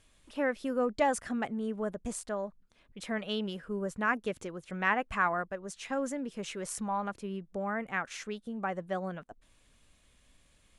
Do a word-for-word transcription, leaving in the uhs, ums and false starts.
care if Hugo does come at me with a pistol," returned Amy, who was not gifted with dramatic power, but was chosen because she was small enough to be borne out shrieking by the villain of the